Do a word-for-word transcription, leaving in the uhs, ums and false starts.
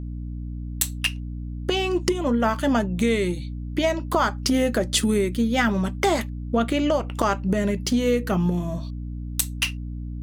Ping tino loke mage. Pien kot tie ka chwe ki yamo matek. Waki lot kot bene tie ka mo.